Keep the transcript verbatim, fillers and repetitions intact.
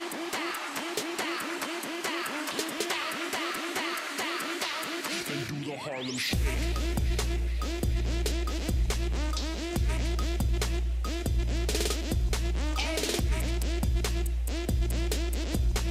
And do the Harlem Shake.